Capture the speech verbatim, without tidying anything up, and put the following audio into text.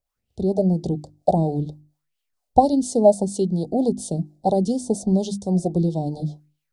Преданный друг Рауль. Парень с села соседней улицы родился с множеством заболеваний.